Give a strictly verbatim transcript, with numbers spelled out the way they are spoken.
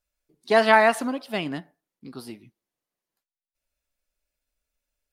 Que já é a semana que vem, né? Inclusive.